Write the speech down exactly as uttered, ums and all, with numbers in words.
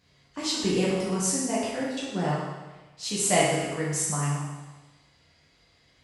"I shall be able to assume that character well," she said with a grim smile.